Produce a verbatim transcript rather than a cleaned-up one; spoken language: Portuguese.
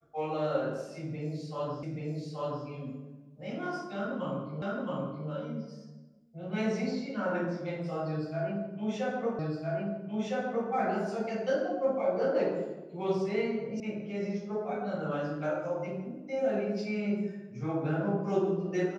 Coca-Cola se vende sozinho, se vende sozinho. Nem lascando, mano, que, mano, que mais. Não existe nada que se vende sozinho. Os caras entucham a propaganda, os caras entucham a propaganda. Só que é tanta propaganda que você que existe propaganda, mas o cara tá o tempo inteiro ali te jogando o produto dele